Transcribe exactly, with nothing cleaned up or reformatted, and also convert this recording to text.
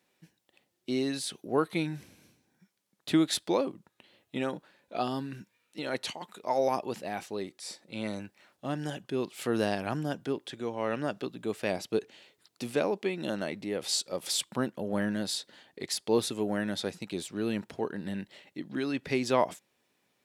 is working to explode. You know, um, you know, I talk a lot with athletes, and I'm not built for that. I'm not built to go hard. I'm not built to go fast. But developing an idea of of sprint awareness, explosive awareness, I think is really important, and it really pays off.